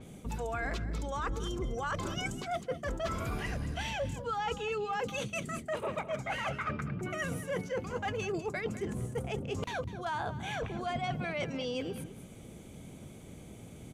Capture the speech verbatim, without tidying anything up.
For blocky walkies? Blocky walkies is such a funny word to say. Well, whatever it means.